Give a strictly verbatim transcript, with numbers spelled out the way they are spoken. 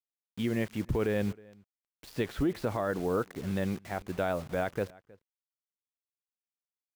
even if you put in six weeks of hard work and then have to dial it back, that's